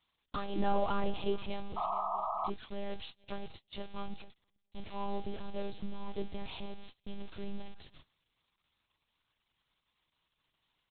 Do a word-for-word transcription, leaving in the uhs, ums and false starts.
I know I hate him, declared Striped Chipmunk, and all the others nodded their heads in agreement.